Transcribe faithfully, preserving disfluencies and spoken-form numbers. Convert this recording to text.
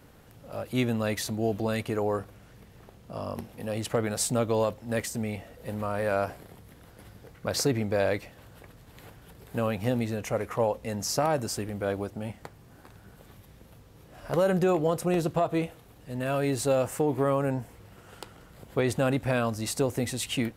uh, even like some wool blanket, or um, you know, he's probably going to snuggle up next to me in my uh, my sleeping bag. Knowing him, he's going to try to crawl inside the sleeping bag with me. I let him do it once when he was a puppy, and now he's uh, full grown and weighs ninety pounds. He still thinks it's cute.